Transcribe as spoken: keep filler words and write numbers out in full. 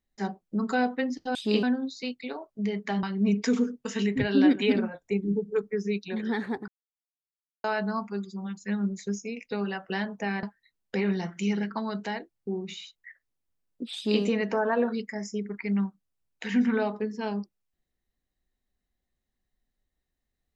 sea, nunca había pensado que iba en un ciclo de tan magnitud, o sea, literal, la Tierra tiene su propio ciclo. Ah, no, pues los humanos tenemos nuestro ciclo, la planta, pero la Tierra como tal, uff, y Sí, tiene toda la lógica, sí, ¿por qué no? Pero no lo había pensado.